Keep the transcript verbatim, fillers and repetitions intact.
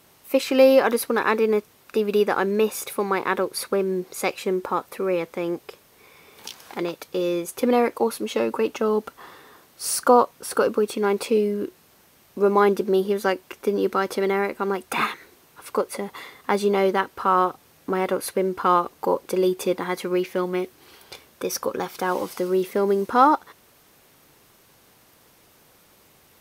Officially, I just want to add in a D V D that I missed for my Adult Swim section, part three, I think. And it is Tim and Eric, awesome show, great job. Scott, Scotty Boy two nine two, reminded me, he was like, didn't you buy Tim and Eric? I'm like, damn, I forgot to. As you know, that part, my Adult Swim part, got deleted. I had to refilm it. This got left out of the refilming part.